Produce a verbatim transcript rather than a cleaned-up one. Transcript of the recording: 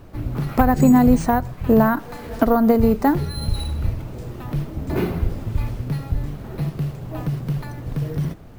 Para finalizar la rondelita,